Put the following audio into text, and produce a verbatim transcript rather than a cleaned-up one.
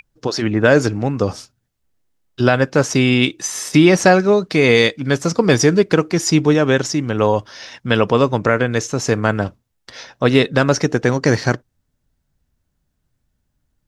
posibilidades del mundo. La neta, sí, sí es algo que me estás convenciendo y creo que sí voy a ver si me lo, me lo puedo comprar en esta semana. Oye, nada más que te tengo que dejar